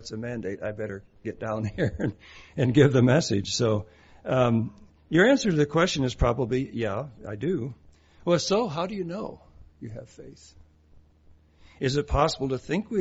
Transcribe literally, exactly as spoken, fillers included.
it's a mandate. I better get down here and, and give the message. So um, your answer to the question is probably, yeah, I do. Well, so how do you know you have faith? Is it possible to think we